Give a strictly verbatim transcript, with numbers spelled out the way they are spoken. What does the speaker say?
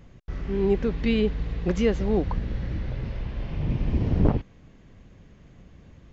Не тупи. Где звук?